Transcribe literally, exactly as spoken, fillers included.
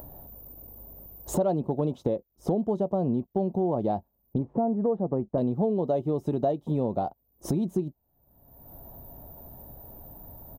さらにここに来て損保ジャパン日本興亜や日産自動車といった日本を代表する大企業が次々